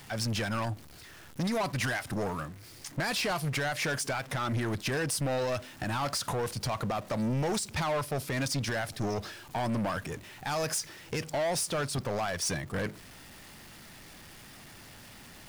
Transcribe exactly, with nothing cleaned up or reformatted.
Lives in general, then you want the Draft War Room. Matt Schauf of Draft Sharks dot com here with Jared Smola and Alex Korf to talk about the most powerful fantasy draft tool on the market. Alex, it all starts with the live sync, right?